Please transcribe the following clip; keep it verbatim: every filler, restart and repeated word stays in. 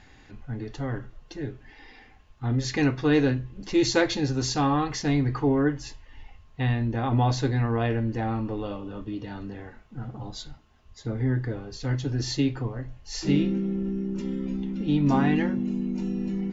on guitar too. I'm just going to play the two sections of the song, saying the chords, and uh, I'm also going to write them down below. They'll be down there uh, also. So here it goes. It starts with a C chord. C, E minor,